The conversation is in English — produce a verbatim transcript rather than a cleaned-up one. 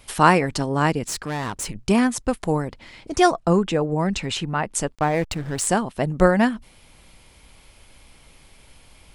fire delighted Scraps, who danced before it until Ojo warned her she might set fire to herself and burn up.